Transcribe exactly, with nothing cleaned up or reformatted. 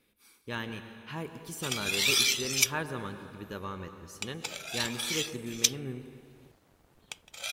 Yani her iki senaryoda işlerin her zamanki gibi devam etmesinin, yani sürekli büyümenin mümkün